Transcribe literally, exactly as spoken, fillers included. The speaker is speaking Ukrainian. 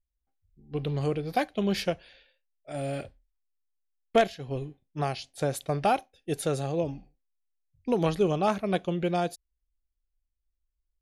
будемо говорити так, тому що е, перший гол наш – це стандарт, і це загалом, ну, можливо, награна комбінація.